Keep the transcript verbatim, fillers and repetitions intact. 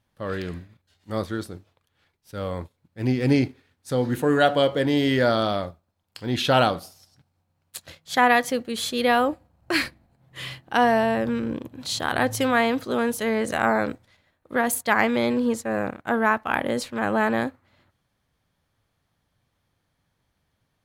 Power you. No, seriously. So any any so before we wrap up, any uh, any shout outs? Shout out to Bushido. um, shout out to my influencers. Um, Russ Diamond, he's a, a rap artist from Atlanta.